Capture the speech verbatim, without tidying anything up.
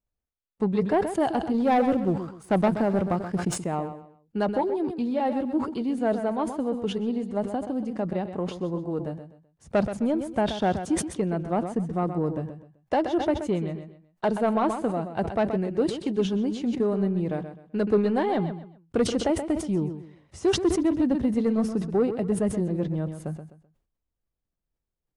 Публикация от Илья Авербух, собака Авербах официал. Напомним, Илья Авербух и Лиза Арзамасова поженились двадцатого декабря прошлого года. Спортсмен старше артистки на двадцать два года. Также по теме. Арзамасова от папиной дочки до жены чемпиона мира. Напоминаем? Прочитай статью. Все, что тебе предопределено судьбой, обязательно вернется.